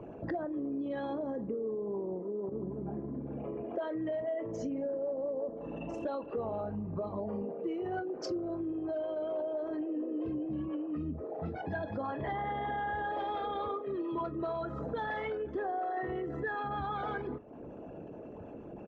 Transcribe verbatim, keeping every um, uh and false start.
Kanyado ta lễ chiều sao còn vọng tiếng chuông ngân. Ta còn em một màu xanh thời gian.